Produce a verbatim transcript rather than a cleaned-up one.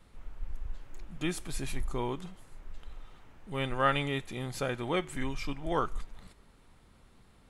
this specific code, when running it inside the web view, should work.